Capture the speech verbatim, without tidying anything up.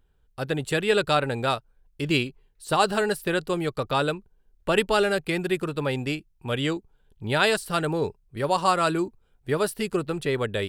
అతని చర్యల కారణంగా ఇది సాధారణ స్థిరత్వం యొక్క కాలం, పరిపాలన కేంద్రీకృతమైంది మరియు న్యాయస్థానము వ్యవహారాలు వ్యవస్థీకృతం చేయబడ్డాయి.